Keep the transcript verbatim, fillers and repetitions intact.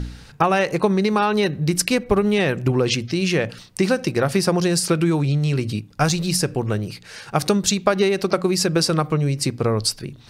Ale jako minimálně vždycky je pro mě důležitý, že tyhle ty grafy samozřejmě sledují jiní lidi a řídí se podle nich. A v tom případě je to takový sebe se naplňující proroctví.